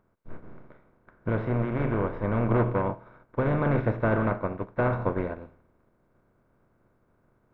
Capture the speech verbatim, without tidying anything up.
Los individuos en un grupo pueden manifestar una conducta jovial.